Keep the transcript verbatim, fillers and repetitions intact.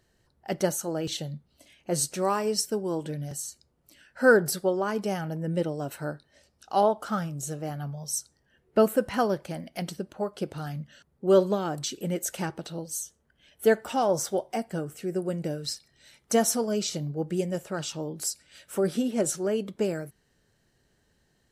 a desolation, as dry as the wilderness. Herds will lie down in the middle of her, all kinds of animals. Both the pelican and the porcupine will lodge in its capitals. Their calls will echo through the windows. Desolation will be in the thresholds, for he has laid bare